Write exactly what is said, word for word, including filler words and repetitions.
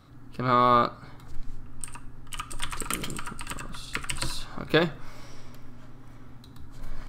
Kan ha okej. Okay.